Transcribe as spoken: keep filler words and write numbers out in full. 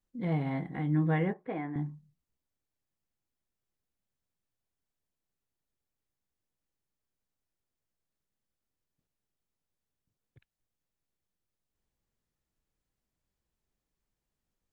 É, aí não vale a pena.